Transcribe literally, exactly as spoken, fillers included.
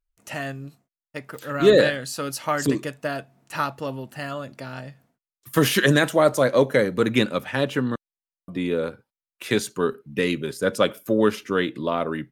ten, pick around yeah. there. So it's hard so, to get that top level talent guy. For sure. And that's why it's like, okay. But again, of Hatcher, Dia, Kispert, Davis, that's like four straight lottery